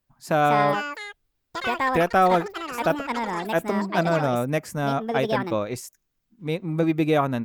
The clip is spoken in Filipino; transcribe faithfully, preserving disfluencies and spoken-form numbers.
Sa Sa tinatawag. tinatawag Atong stat ano 'no, next atong na ano 'no, next na may mabibigay item ako ng ko is may mabibigay ako ng